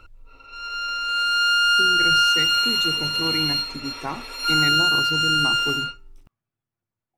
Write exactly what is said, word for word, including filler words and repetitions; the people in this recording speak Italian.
In grassetto i giocatori in attività e nella rosa del Napoli.